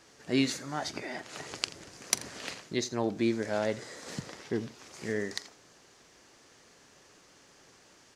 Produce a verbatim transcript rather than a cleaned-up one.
I use for muskrat. Just an old beaver hide for your